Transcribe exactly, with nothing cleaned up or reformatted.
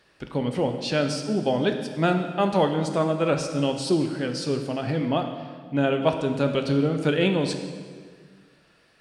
kommer ifrån känns ovanligt, men antagligen stannade resten av solskenssurfarna hemma när vattentemperaturen för en gångs